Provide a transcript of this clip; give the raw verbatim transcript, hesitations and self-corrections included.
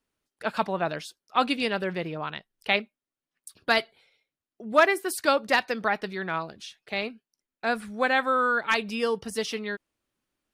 a couple of others. I'll give you another video on it. Okay. But what is the scope, depth, and breadth of your knowledge? Okay. Of whatever ideal position you're